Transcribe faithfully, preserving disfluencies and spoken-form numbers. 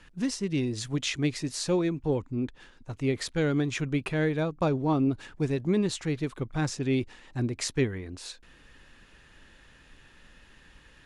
This it is which makes it so important that the experiment should be carried out by one with administrative capacity and experience.